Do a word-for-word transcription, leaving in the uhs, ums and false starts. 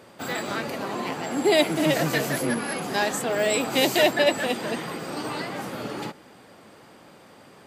Don't like it, I'll have it. No, sorry.